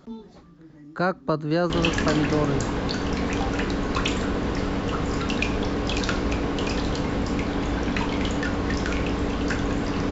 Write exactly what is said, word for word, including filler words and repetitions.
как подвязывать помидоры.